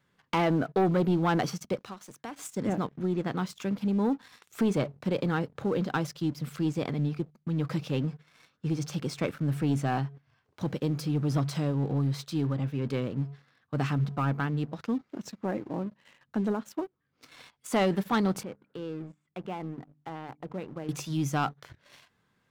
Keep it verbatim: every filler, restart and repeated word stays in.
Um, or maybe wine that's just a bit past its best and yeah. it's not really that nice to drink anymore. Freeze it, put it in, pour it into ice cubes and freeze it, and then you could, when you're cooking, you could just take it straight from the freezer, pop it into your risotto or, or your stew, whatever you're doing, without having to buy a brand new bottle. That's a great one. And the last one? So the final tip is, again, uh, a great way to use up